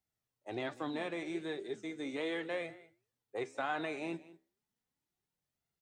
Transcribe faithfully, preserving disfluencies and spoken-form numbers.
And then from there, they either it's either yay or nay. They sign they in.